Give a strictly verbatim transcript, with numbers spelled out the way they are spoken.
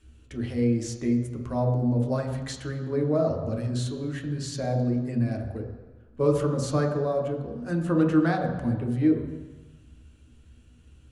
Mister Hayes states the problem of life extremely well, but his solution is sadly inadequate, both from a psychological and from a dramatic point of view.